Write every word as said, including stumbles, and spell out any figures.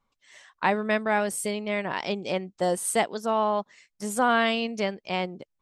I remember I was sitting there and I, and, and the set was all designed and, and